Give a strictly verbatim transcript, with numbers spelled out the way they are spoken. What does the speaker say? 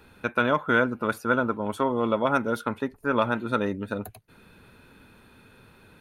Netanyahu eeldatavasti väljendab oma soovi olla vahendajas konfliktide lahenduse leidmisel.